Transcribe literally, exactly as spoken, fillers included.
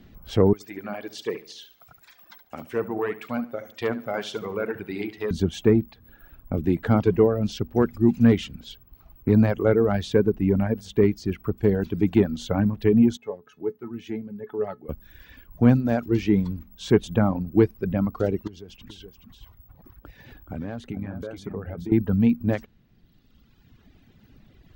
So is the United States. On February tenth, I sent a letter to the eight heads of state of the Contadora and Support Group nations. In that letter, I said that the United States is prepared to begin simultaneous talks with the regime in Nicaragua when that regime sits down with the democratic resistance. I'm asking Ambassador Habib to meet next